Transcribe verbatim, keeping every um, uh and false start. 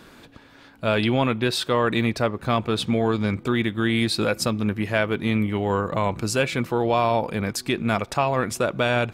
Uh, you want to discard any type of compass more than three degrees, so that's something if you have it in your uh, possession for a while and it's getting out of tolerance that bad,